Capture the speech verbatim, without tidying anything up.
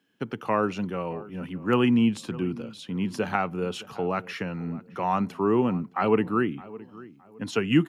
at the cards and go, you know, he really needs to do this. He needs to have this collection gone through, and I would agree. And so you